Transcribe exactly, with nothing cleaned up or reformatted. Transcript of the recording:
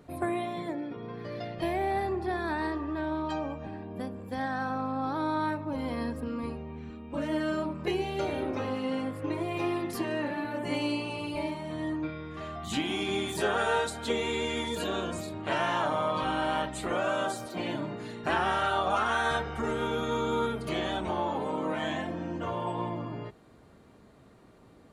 friend, and I know that thou art with me, will be with me to the end. Jesus, Jesus, how I trust him, how I proved him o'er and o'er.